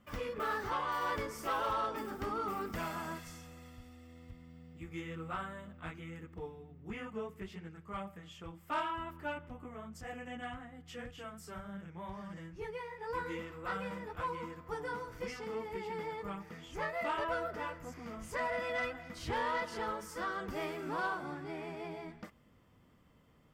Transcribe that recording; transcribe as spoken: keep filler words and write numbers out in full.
Keep my heart and soul in the boondocks. You get a line, I get a pole. We'll go fishing in the crawfish show. Five card poker on Saturday night, church on Sunday morning. You get a line, you get a line I, get a pole. I get a pole. We'll go fishing, we'll go fishing in the crawfish show. Five card poker on Saturday night, church on Sunday morning.